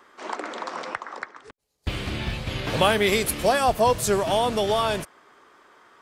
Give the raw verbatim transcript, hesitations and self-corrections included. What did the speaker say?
The Miami Heat's playoff hopes are on the line.